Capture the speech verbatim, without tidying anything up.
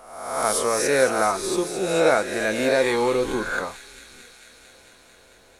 Paso a ser la subunidad de la lira de oro turca.